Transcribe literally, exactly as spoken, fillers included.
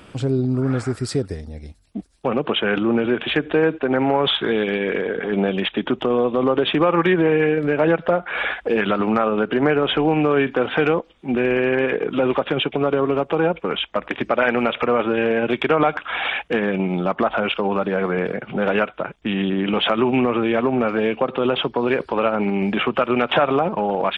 El lunes diecisiete, Iñaki. Bueno, pues el lunes diecisiete tenemos eh, en el Instituto Dolores Ibarruri de, de Gallarta eh, el alumnado de primero, segundo y tercero de la educación secundaria obligatoria, pues participará en unas pruebas de Rikirolak en la plaza de Eusko Gudariak de, de Gallarta. Y los alumnos y alumnas de cuarto de la ESO podría, podrán disfrutar de una charla o